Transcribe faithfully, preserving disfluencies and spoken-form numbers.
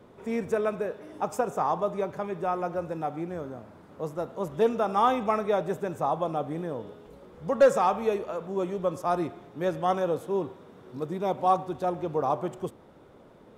तीर चलन तो अक्सर सहाबा की अखा में जा लगन तो नाबीने हो जाए। उस दा, उस दिन का ना ही बन गया जिस दिन सहाबा नाबीने हो गए। बुढ़े साहबी अबू अयूब अंसारी मेज़बान रसूल मदीना पाक तो चल के बुढ़ापे कुछ